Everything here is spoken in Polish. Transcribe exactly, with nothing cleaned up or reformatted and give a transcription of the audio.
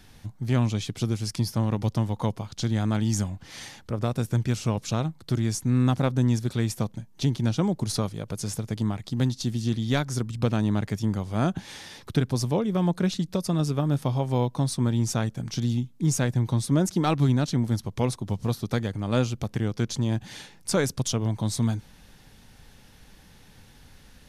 wiąże się przede wszystkim z tą robotą w okopach, czyli analizą, prawda? To jest ten pierwszy obszar, który jest naprawdę niezwykle istotny. Dzięki naszemu kursowi A P C Strategii Marki będziecie wiedzieli, jak zrobić badanie marketingowe, które pozwoli wam określić to, co nazywamy fachowo consumer insightem, czyli insightem konsumenckim, albo inaczej mówiąc po polsku, po prostu tak jak należy, patriotycznie, co jest potrzebą konsumenta.